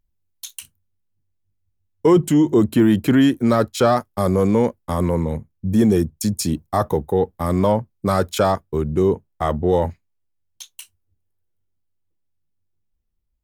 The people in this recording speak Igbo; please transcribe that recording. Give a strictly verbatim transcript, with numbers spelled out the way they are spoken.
Otu okirikiri na-acha anụnụ anụnụ dị n'etiti akụkụ anọ na-acha odo abụọ.